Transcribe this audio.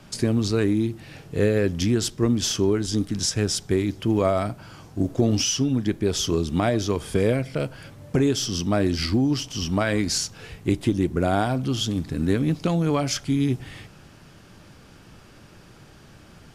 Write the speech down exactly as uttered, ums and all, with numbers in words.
Temos aí é, dias promissores em que diz respeito a o consumo de pessoas, mais oferta, preços mais justos, mais equilibrados, entendeu? Então, eu acho que